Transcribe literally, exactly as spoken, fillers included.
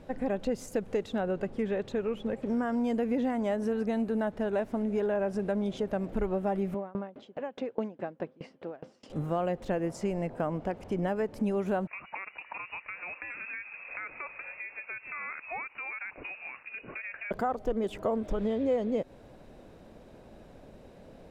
Taka raczej sceptyczna do takich rzeczy różnych. Mam niedowierzenia ze względu na telefon. Wiele razy do mnie się tam próbowali włamać. Raczej unikam takich sytuacji. Wolę tradycyjny kontakt i nawet nie używam. Kartę mieć konto, nie, nie, nie.